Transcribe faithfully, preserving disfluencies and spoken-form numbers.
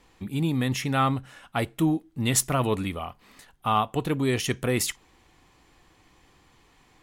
iným menšinám aj tu nespravodlivá a potrebuje ešte prejsť